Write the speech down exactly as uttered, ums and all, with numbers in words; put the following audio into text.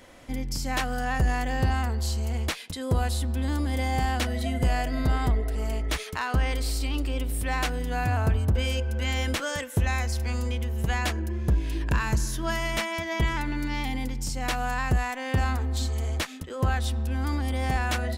In the tower, I got a lawn chair to watch the bloom of the hours. You got a Montclair. I wear the sink of the flowers while all these Big Ben butterflies spring to devour. I swear that I'm the man in the tower. I got a lawn chair to watch the bloom of the hours.